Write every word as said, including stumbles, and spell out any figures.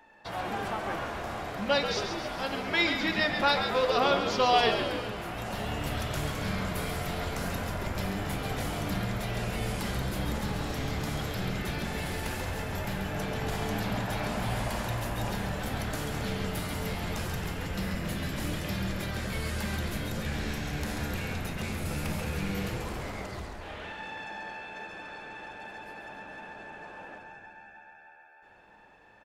Makes an immediate impact for the home side.